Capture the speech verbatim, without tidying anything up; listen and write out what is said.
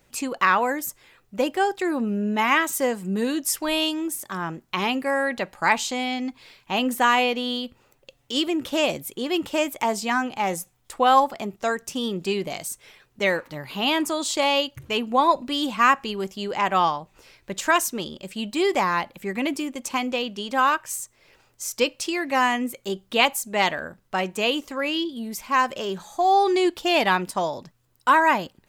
two hours, they go through massive mood swings, um, anger, depression, anxiety. Even kids, even kids as young as twelve and thirteen do this. Their, their hands will shake. They won't be happy with you at all. But trust me, if you do that, if you're going to do the ten-day detox, stick to your guns. It gets better. By day three, you have a whole new kid, I'm told. All right,